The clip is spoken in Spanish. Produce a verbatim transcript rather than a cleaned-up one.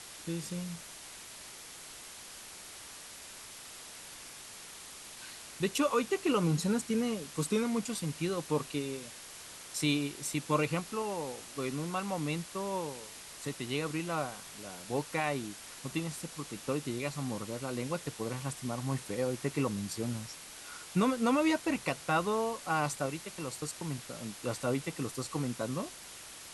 Sí, sí. De hecho, ahorita que lo mencionas tiene, pues tiene mucho sentido porque si, si por ejemplo en un mal momento se te llega a abrir la, la boca y no tienes ese protector y te llegas a morder la lengua, te podrás lastimar muy feo ahorita que lo mencionas. No, me- no me había percatado hasta ahorita que lo estás comentando, hasta ahorita que lo estás comentando,